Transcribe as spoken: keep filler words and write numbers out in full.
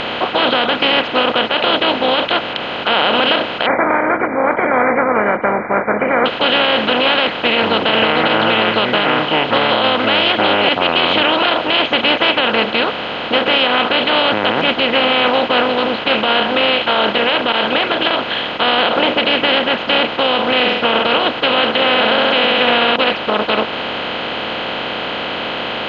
बहुत ज़्यादा चीज़ें एक्सप्लोर करता है, तो जो बहुत मतलब ऐसा मान लो कि बहुत ही नॉलेजेबल हो जाता है वो पर्सन, ठीक है। उसको जो है दुनिया का एक्सपीरियंस होता है, लोगों का एक्सपीरियंस होता है। तो मैं ये सोच रही थी कि शुरू में अपनी सिटी से ही कर देती हूँ, जैसे यहाँ पे जो अच्छी चीज़ें हैं वो करूँ, और उसके बाद में जो है बाद में मतलब अपनी सिटी से जैसे स्टेट को अपने एक्सप्लोर करूँ, उसके बाद जो है स्टेट जो है उनको एक्सप्लोर करूँ।